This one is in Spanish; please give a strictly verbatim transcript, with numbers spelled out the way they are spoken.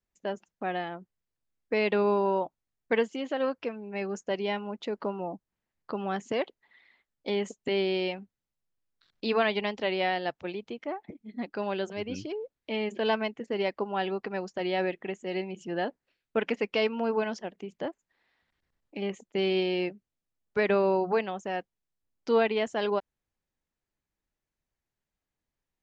estás para, pero, pero sí es algo que me gustaría mucho como, como hacer. Este, y bueno, yo no entraría en la política como los Ujú. Medici, eh, solamente sería como algo que me gustaría ver crecer en mi ciudad, porque sé que hay muy buenos artistas. Este, pero bueno, o sea, tú harías algo